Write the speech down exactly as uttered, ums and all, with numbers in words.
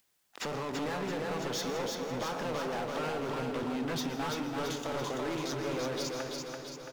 Ferroviari de professió, va treballar per a la Companyia Nacional dels Ferrocarrils de l'Oest.